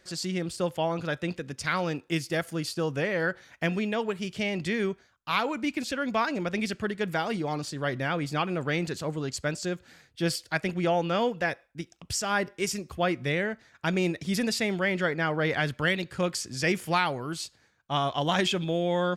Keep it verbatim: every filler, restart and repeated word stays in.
to see him still falling because I think that the talent is definitely still there and we know what he can do. I would be considering buying him. I think he's a pretty good value, honestly, right now. He's not in a range that's overly expensive. Just, I think we all know that the upside isn't quite there. I mean, he's in the same range right now, Ray, as Brandon Cooks, Zay Flowers, uh, Elijah Moore,